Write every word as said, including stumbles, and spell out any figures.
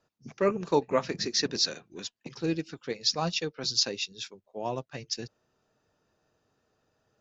A program called Graphics Exhibitor was included for creating slideshow presentations from Koala Painter.